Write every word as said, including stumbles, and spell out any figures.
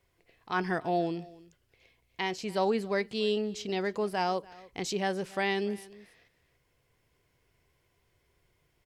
on her own. And she's always working. She never goes out. And she has a friend.